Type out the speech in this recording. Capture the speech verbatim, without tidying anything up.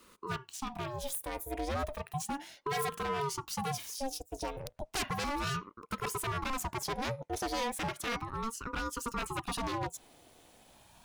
jak się poradzisz w sytuacji zagrożenia, to praktycznie wiedza, którą możesz przydać w życiu codziennym. Tak, mówię, te kursy samoobrony są potrzebne. Myślę, że sama chciałabym umieć obronić się w sytuacji zagrożenia i mieć